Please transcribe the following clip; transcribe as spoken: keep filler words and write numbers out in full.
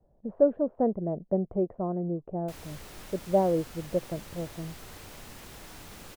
The social sentiment then takes on a new character, which varies with different persons.